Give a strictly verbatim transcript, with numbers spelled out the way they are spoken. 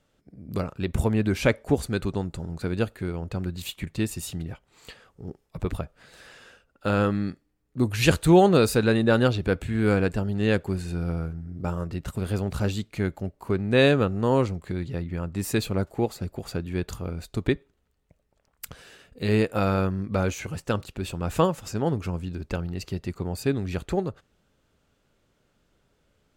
voilà, les premiers de chaque course mettent autant de temps. Donc ça veut dire qu'en termes de difficulté, c'est similaire, à peu près. Euh, donc j'y retourne. Celle de l'année dernière, j'ai pas pu la terminer à cause euh, ben, des tra- raisons tragiques qu'on connaît maintenant. Donc il euh, y a eu un décès sur la course. La course a dû être euh, stoppée. Et euh, bah, je suis resté un petit peu sur ma faim, forcément. Donc j'ai envie de terminer ce qui a été commencé. Donc j'y retourne.